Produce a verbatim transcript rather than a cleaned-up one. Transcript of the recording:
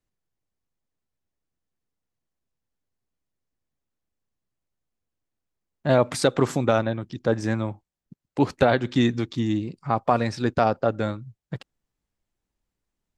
É, eu preciso aprofundar, né, no que tá dizendo por trás do que, do que a aparência ele tá, tá dando.